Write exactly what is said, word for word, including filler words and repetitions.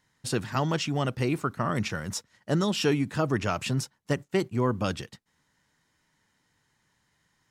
of how much you want to pay for car insurance, and they'll show you coverage options that fit your budget.